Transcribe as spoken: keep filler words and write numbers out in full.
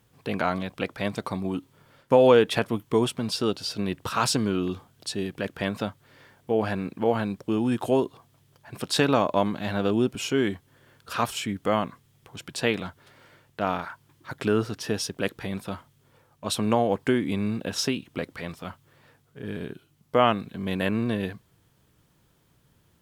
dengang at Black Panther kom ud, hvor øh, Chadwick Boseman sidder til sådan et pressemøde til Black Panther, hvor han, hvor han bryder ud i gråd. Han fortæller om, at han har været ude at besøge kræftsyge børn på hospitaler, der har glædet sig til at se Black Panther, og som når at dø inden at se Black Panther. Øh, børn med en anden, øh,